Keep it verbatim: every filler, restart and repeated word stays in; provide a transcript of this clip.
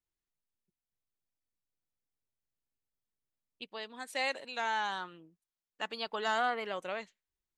Y podemos hacer la, la piña colada de la otra vez.